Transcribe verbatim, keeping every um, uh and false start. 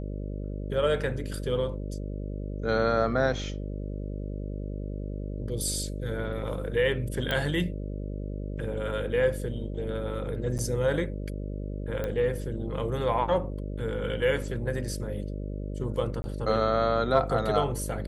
ايه رأيك اديك اختيارات؟ آه ماشي. بص، آه لعب في الاهلي، آه لعب في ال- آه، نادي الزمالك، آه لعب في المقاولون العرب، آه لعب في النادي الاسماعيلي. شوف بقى انت هتختار ايه. آه لا، فكر كده انا ومستعجل.